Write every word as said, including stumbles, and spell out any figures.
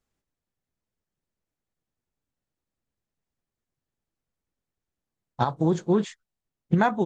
हाँ पूछ पूछ। मैं